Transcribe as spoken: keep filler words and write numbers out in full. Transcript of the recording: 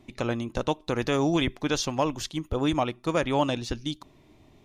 ning ta doktoritöö uurib, kuidas on valguskimpe võimalik kõverjooneliselt liikuda